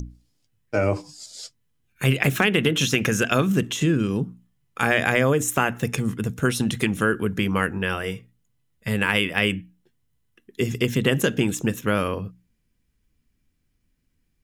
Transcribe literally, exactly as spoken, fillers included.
So I, I find it interesting because of the two, I, I always thought the the person to convert would be Martinelli, and I, I if if it ends up being Smith Rowe,